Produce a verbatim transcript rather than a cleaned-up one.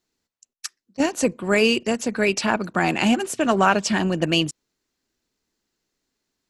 That's a great that's a great topic, Brian. I haven't spent a lot of time with the main